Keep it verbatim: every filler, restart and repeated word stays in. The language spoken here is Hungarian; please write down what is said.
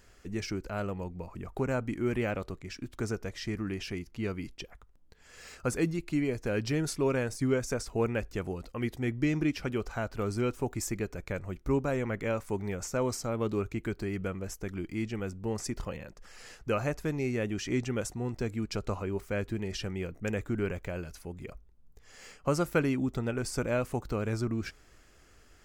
Egyesült Államokba, hogy a korábbi őrjáratok és ütközetek sérüléseit kijavítsák. Az egyik kivétel James Lawrence U S S Hornetje volt, amit még Bainbridge hagyott hátra a Zöld-foki szigeteken, hogy próbálja meg elfogni a Sao Salvador kikötőjében veszteglő H M S Bonsit hajót, de a hetvennégy ágyús H M S Montague csatahajó feltűnése miatt menekülőre kellett fogja. Hazafelé úton először elfogta a Resolution